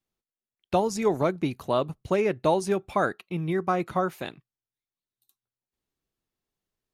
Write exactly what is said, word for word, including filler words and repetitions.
Dalziel Rugby Club play at Dalziel Park in nearby Carfin.